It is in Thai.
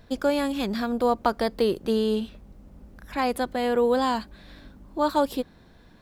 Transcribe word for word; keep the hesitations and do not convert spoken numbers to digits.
นี่ก็ยังเห็นทำตัวปกติดีใครจะไปรู้ล่ะว่าเขาคิด